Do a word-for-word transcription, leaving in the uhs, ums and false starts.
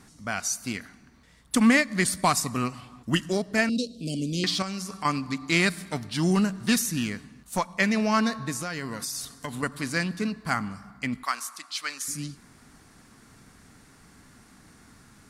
Bastille. To make this possible, we opened nominations on the eighth of June this year for anyone desirous of representing P A M in constituency